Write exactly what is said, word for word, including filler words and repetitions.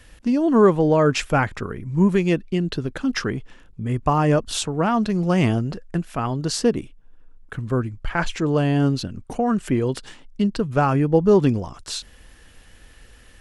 The owner of a large factory moving it into the country may buy up surrounding land and found a city, converting pasture lands and cornfields into valuable building lots.